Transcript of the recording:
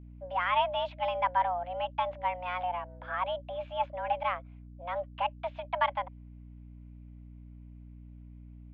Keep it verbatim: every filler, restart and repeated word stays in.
ಬ್ಯಾರೆ ದೇಶಗಳಿಂದ ಬರೋ ರಿಮಿಟೆನ್ಸ್ಗಳ ಮ್ಯಾಲಿರ ಭಾರಿ ಟಿ ಸಿ ಎಸ್ ನೋಡಿದ್ರ ನಂಗೆ ಕೆಟ್ಟ ಸಿಟ್ಟು ಬರ್ತದ.